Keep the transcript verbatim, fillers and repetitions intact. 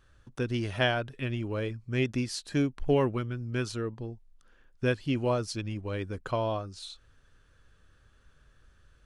that he had anyway made these two poor women miserable, that he was anyway the cause.